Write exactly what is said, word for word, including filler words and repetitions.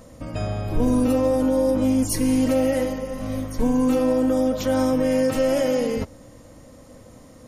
পুরনো মিছিলে পুরনো ট্রামেদের